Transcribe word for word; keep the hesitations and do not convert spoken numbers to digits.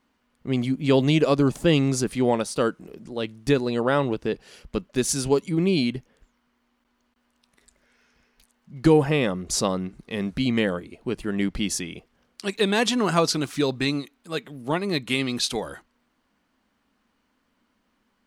I mean, you, you'll need other things if you want to start, like, diddling around with it, but this is what you need. Go ham, son, and be merry with your new P C. Like, imagine how it's going to feel being, like, running a gaming store.